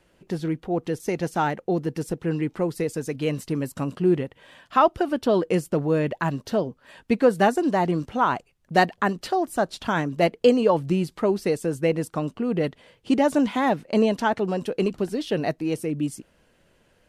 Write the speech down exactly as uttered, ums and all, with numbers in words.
His report is set aside or the disciplinary processes against him is concluded. How pivotal is the word until? Because doesn't that imply that until such time that any of these processes then is concluded, he doesn't have any entitlement to any position at the S A B C?